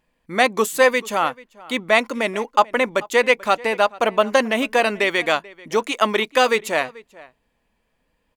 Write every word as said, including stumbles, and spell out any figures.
ਮੈਂ ਗੁੱਸੇ ਵਿੱਚ ਹਾਂ ਕਿ ਬੈਂਕ ਮੈਨੂੰ ਆਪਣੇ ਬੱਚੇ ਦੇ ਖਾਤੇ ਦਾ ਪ੍ਰਬੰਧਨ ਨਹੀਂ ਕਰਨ ਦੇਵੇਗਾ ਜੋ ਕਿ ਅਮਰੀਕਾ ਵਿੱਚ ਹੈ।